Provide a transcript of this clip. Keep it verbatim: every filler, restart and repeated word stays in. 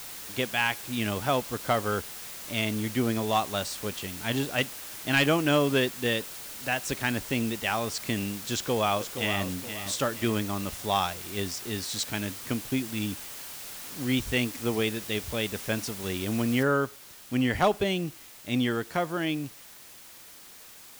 get back, you know, help recover, and you're doing a lot less switching. I just, I, and I don't know that, that that's the kind of thing that Dallas can just go out just go and, out, and start and doing on the fly, is, is just kind of completely rethink the way that they play defensively. And when you're, when you're helping and you're recovering,